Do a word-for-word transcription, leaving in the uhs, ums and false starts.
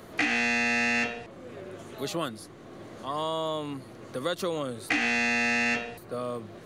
Which ones? Um, the retro ones. The